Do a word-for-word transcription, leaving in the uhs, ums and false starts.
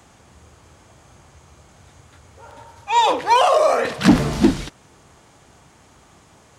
Oh, boy!